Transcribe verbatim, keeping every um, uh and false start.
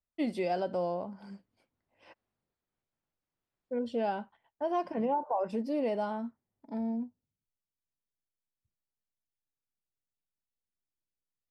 拒绝了都，是不是？那他肯定要保持距离的啊。嗯